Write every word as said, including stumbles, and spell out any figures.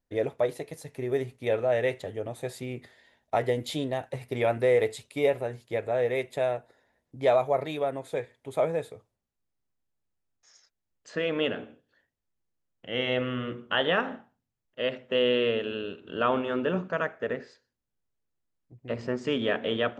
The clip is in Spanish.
Y de los países que se escribe de izquierda a derecha. Yo no sé si allá en China escriban de derecha a izquierda, de izquierda a derecha, de abajo a arriba, no sé. ¿Tú sabes de eso? Sí, mira, em, allá este, el- la unión de los caracteres es Ujú. sencilla. Ella